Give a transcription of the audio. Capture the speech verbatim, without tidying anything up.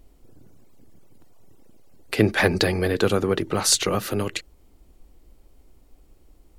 Cyn pen deng munud yr oedd wedi blastro a ffynodi.